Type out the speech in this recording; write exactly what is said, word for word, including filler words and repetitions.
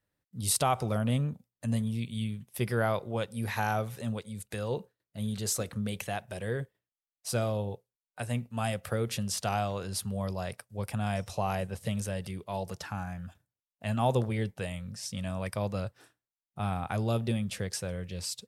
you stop learning and then you, you figure out what you have and what you've built and you just like make that better. So I think my approach and style is more like, what can I apply the things that I do all the time and all the weird things, you know, like all the, uh, I love doing tricks that are just